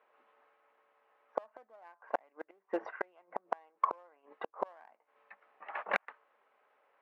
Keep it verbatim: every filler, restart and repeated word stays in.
Sulfur dioxide reduces free and combined chlorine to chloride.